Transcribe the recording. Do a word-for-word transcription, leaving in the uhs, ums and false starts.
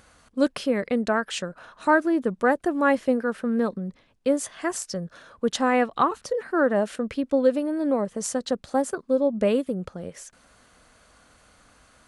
Look here in Darkshire, hardly the breadth of my finger from Milton, is Heston, which I have often heard of from people living in the north as such a pleasant little bathing place.